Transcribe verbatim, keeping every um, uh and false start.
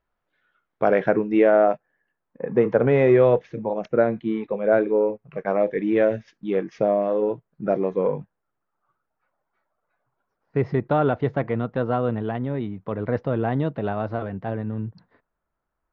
para dejar un día eh, de intermedio, pues, un poco más tranqui, comer algo, recargar baterías y el sábado darlo todo. Sí, sí, toda la fiesta que no te has dado en el año y por el resto del año te la vas a aventar en un